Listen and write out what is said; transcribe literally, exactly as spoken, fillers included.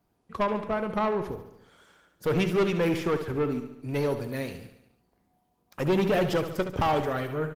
Call him Proud and Powerful. So he's really made sure to really nail the name. And then he got jumped to the power driver.